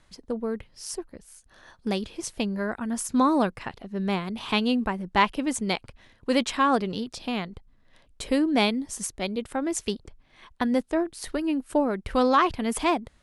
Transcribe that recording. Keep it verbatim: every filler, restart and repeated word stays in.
the word circus, laid his finger on a smaller cut of a man hanging by the back of his neck with a child in each hand, two men suspended from his feet, and the third swinging forward to alight on his head.